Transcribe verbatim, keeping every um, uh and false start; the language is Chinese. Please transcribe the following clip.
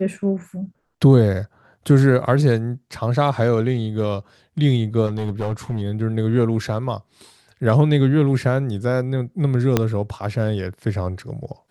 别舒服。对，就是而且你长沙还有另一个另一个那个比较出名，就是那个岳麓山嘛。然后那个岳麓山，你在那那么热的时候爬山也非常折磨。